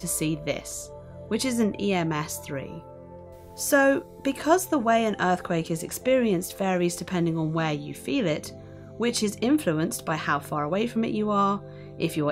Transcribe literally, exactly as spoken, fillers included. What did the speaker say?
to see this, which is an E M S three. So, because the way an earthquake is experienced varies depending on where you feel it, which is influenced by how far away from it you are, if you are